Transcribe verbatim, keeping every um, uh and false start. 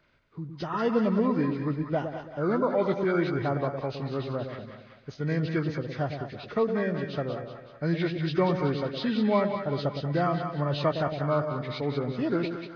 who died in the movies would be back. I remember all the theories we had about Coulson's resurrection. If the names given for the cast were just code names, et cetera. And he's just he's going through, he's like, season one had its ups and downs, and when I saw Captain America Winter Soldier in theaters,